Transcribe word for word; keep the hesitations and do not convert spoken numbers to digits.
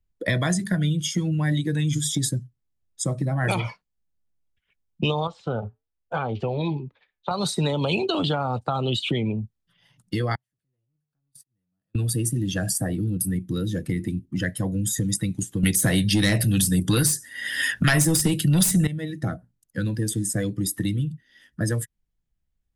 É basicamente uma Liga da Injustiça, só que da Marvel. Ah, nossa. Ah, então tá no cinema ainda ou já tá no streaming? Eu acho, não sei se ele já saiu no Disney Plus, já que ele tem, já que alguns filmes têm costume de sair direto no Disney Plus, mas eu sei que no cinema ele tá. Eu não tenho se ele saiu pro streaming, mas é um filme